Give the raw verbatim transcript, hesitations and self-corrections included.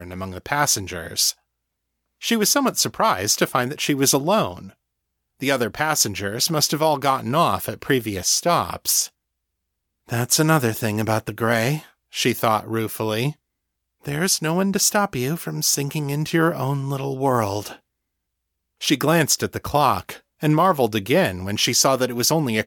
among the passengers. She was somewhat surprised to find that she was alone. The other passengers must have all gotten off at previous stops. "That's another thing about the Gray," she thought ruefully. "There's no one to stop you from sinking into your own little world." She glanced at the clock, and marveled again when she saw that it was only a